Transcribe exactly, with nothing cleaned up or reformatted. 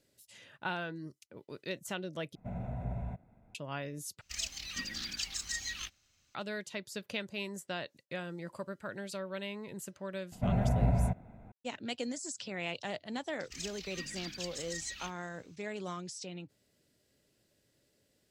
Um, it sounded like specialized other types of campaigns that um, your corporate partners are running in support of honor slaves. Yeah, Megan, this is Carrie. I, uh, another really great example is our very long-standing